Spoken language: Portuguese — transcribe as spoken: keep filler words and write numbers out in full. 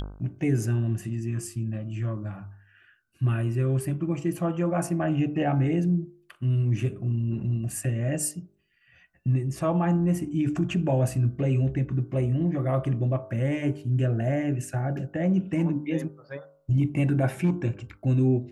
um tesão, vamos dizer assim, né, de jogar. Mas eu sempre gostei só de jogar assim mais G T A mesmo, um, G- um, um C S, ne- só mais nesse, e futebol, assim, no Play um, tempo do Play um, jogava aquele Bomba Pet, Ing Eleven, sabe? Até Nintendo Bons mesmo, tempos, hein? Nintendo da fita, que quando